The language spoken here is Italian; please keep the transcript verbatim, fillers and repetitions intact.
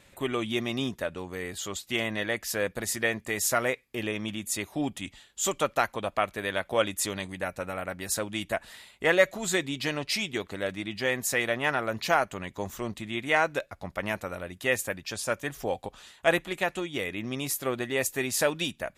quello yemenita, dove sostiene l'ex presidente Saleh e le milizie Houthi, sotto attacco da parte della coalizione guidata dall'Arabia Saudita, e alle accuse di genocidio che la dirigenza iraniana ha lanciato nei confronti di Riyadh, accompagnata dalla richiesta di cessate il fuoco, ha replicato ieri il ministro degli esteri saudita.